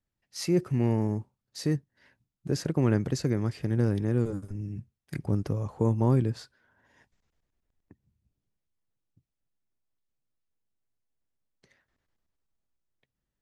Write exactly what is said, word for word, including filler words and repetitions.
Sí, es como, sí, debe ser como la empresa que más genera dinero en, en cuanto a juegos móviles.